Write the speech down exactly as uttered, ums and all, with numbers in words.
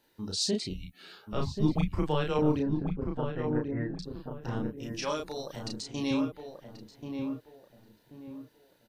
the city, um, that we provide our audience, we provide our audience um, enjoyable, entertaining, entertaining.